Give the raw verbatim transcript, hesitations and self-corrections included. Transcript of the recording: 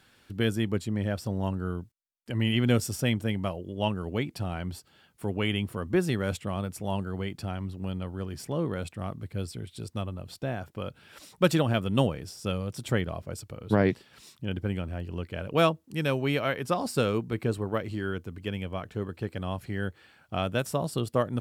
busy, but you may have some longer, I mean, even though it's the same thing about longer wait times for waiting for a busy restaurant, it's longer wait times when a really slow restaurant because there's just not enough staff, but but you don't have the noise. So it's a trade-off, I suppose. Right. You know, depending on how you look at it. Well, you know, we are, it's also because we're right here at the beginning of October kicking off here. Uh, that's also starting to